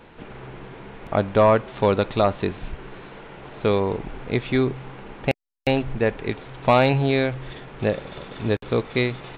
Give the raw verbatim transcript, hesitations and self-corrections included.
a dot for the classes. So if you think that it's fine here, that that's okay.